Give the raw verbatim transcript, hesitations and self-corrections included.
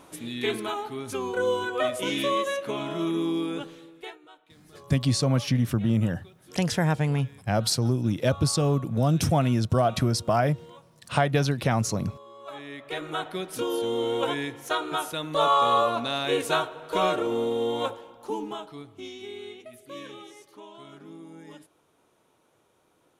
Thank you so much, Judy, for being here. Thanks for having me. Absolutely. Episode one twenty is brought to us by High Desert Counseling.